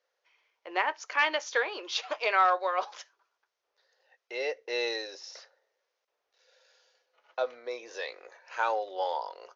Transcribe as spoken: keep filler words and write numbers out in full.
And that's kind of strange in our world. It is amazing how long